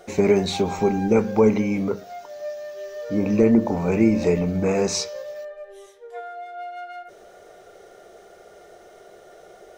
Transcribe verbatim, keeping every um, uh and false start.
فرنسو فلا بوليم يلا نقبري ذا الماس